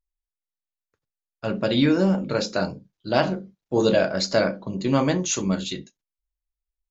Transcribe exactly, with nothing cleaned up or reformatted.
El període restant, l'art podrà estar contínuament submergit.